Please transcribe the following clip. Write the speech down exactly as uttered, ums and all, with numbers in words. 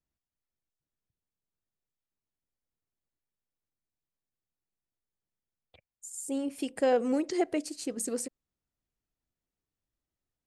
Sim, fica muito repetitivo. Se você